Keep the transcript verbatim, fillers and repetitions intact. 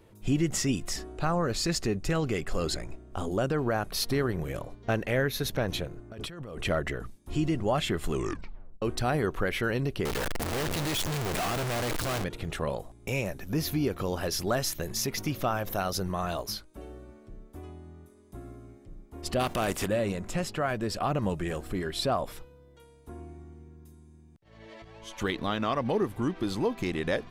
heated seats, power-assisted tailgate closing, a leather-wrapped steering wheel, an air suspension, a turbocharger, heated washer fluid, a tire pressure indicator, air conditioning with automatic climate control, and this vehicle has less than sixty-five thousand miles. Stop by today and test drive this automobile for yourself. Straight Line Automotive Group is located at